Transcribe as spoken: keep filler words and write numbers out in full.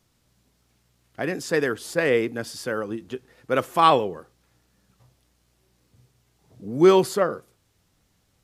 I didn't say they're saved necessarily, but a follower will serve.